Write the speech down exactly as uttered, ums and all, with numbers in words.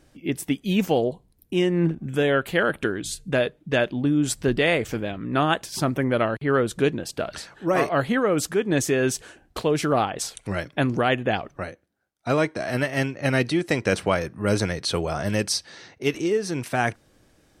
it's the evil in their characters that that lose the day for them, not something that our hero's goodness does. Right. Our, our hero's goodness is close your eyes, right, and ride it out. Right. I like that, and and and I do think that's why it resonates so well. And it's it is in fact